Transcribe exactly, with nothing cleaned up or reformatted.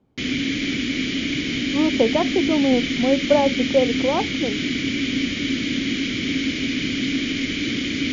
Слушай, как ты думаешь, мой братик Эль классный?